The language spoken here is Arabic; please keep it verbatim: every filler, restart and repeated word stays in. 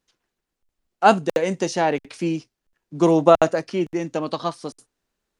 ابدا انت شارك فيه جروبات، اكيد انت متخصص